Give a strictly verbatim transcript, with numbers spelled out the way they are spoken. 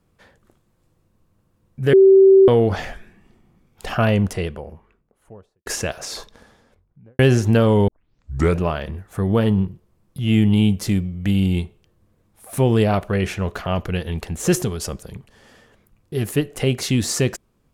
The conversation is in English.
There's no timetable for success. There is no deadline for when you need to be fully operational, competent, and consistent with something. If it takes you six